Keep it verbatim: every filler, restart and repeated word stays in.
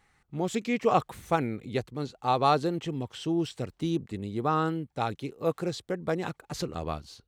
موسیقی چھُ اکھ فن یتھ منٛز آوازن چھِ مخصوٗص ترتیٖب دِنہٕ یِوان تاکہ ٲخرس پٮ۪ٹھ بنہِ اکھ اصل آواز۔